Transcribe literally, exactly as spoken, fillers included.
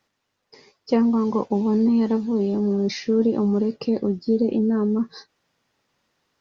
cyangwa ngo ubone yaravuye mu ishuri umureke ugire inama